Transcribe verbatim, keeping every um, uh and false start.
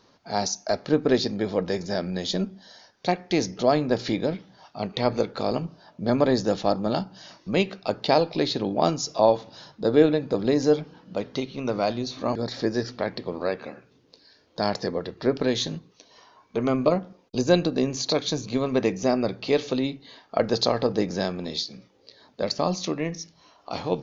As a preparation before the examination, practice drawing the figure on tabular column, memorize the formula, make a calculation once of the wavelength of laser by taking the values from your physics practical record. That's about the preparation. Remember, listen to the instructions given by the examiner carefully at the start of the examination. That's all, students. I hope